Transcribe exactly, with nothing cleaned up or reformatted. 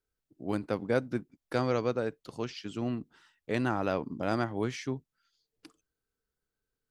وانت بجد الكاميرا بدأت تخش زوم هنا على ملامح وشه.